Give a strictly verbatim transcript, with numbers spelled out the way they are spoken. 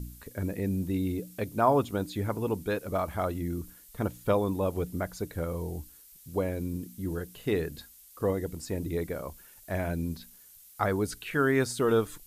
And in the acknowledgments, you have a little bit about how you kind of fell in love with Mexico when you were a kid growing up in San Diego. And I was curious sort of